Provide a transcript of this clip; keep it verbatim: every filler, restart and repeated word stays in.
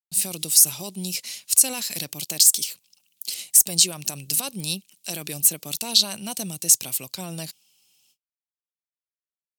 fiordów zachodnich w celach reporterskich. Spędziłam tam dwa dni, robiąc reportaże na tematy spraw lokalnych.